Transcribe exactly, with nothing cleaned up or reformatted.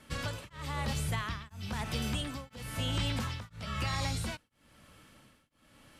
Pagharap sa matinding hugasin, nagalang sa